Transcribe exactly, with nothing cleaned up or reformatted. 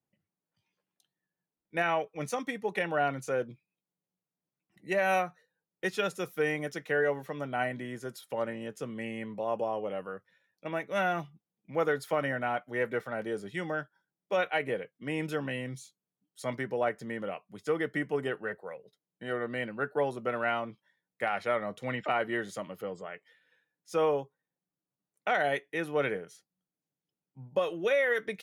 Now, when some people came around and said, yeah, it's just a thing. It's a carryover from the nineties. It's funny. It's a meme, blah, blah, whatever. I'm like, well, whether it's funny or not, we have different ideas of humor, but I get it. Memes are memes. Some people like to meme it up. We still get people to get Rickrolled. You know what I mean? And Rickrolls have been around, gosh, I don't know, twenty-five years or something it feels like. So, all right, is what it is. But where it